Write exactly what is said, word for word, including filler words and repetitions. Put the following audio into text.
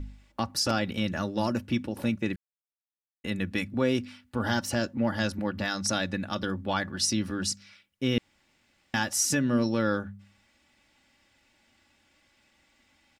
upside in. A lot of people think that in a big way, perhaps has more has more downside than other wide receivers in that similar